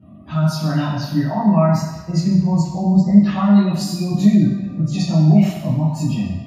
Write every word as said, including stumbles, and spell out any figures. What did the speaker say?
Pass for an atmosphere on Mars is composed almost entirely of C O two, with just a whiff of oxygen.